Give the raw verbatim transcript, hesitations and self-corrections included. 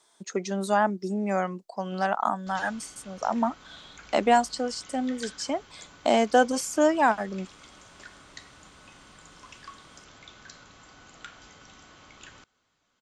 Çocuğunuz var mı bilmiyorum, bu konuları anlar mısınız ama e, biraz çalıştığımız için e, dadısı yardımcı